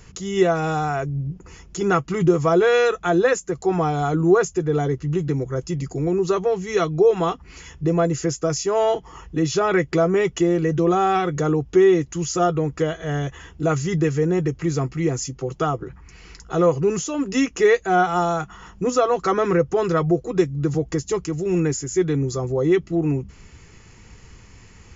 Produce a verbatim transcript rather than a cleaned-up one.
qui, a, qui n'a plus de valeur à l'est comme à l'ouest de la République démocratique du Congo. Nous avons vu à Goma des manifestations, les gens réclamaient que les dollars galopaient et tout ça, donc euh, la vie devenait de plus en plus insupportable. Alors, nous nous sommes dit que euh, nous allons quand même répondre à beaucoup de, de vos questions que vous ne cessez de nous envoyer pour nous